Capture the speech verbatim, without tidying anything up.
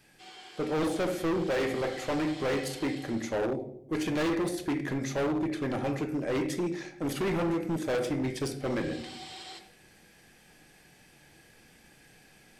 but also full-wave electronic blade speed control, which enables speed control between one hundred eighty and three hundred thirty meters per minute.